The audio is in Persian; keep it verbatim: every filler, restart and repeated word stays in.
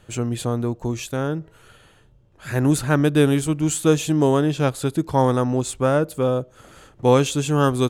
شو میسانده و کشتن، هنوز همه دنریس رو دوست داشتیم، با من این شخصیت کاملا مثبت و باهاش داشتیم همزاد